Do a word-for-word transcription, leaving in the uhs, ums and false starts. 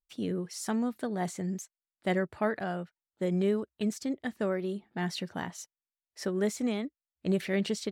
you some of the lessons that are part of the new Instant Authority Masterclass. So listen in, and if you're interested